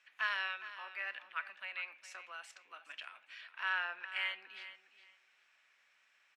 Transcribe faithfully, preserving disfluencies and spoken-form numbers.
Um, all good. I'm not complaining. So blessed. Love my job. Um, and.